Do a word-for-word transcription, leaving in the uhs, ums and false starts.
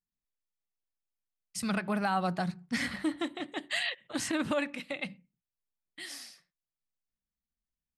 Se me recuerda a Avatar. No sé por qué.